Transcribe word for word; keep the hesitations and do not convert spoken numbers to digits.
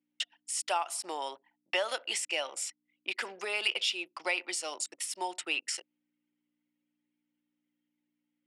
Start small. Build up your skills. You can really achieve great results with small tweaks.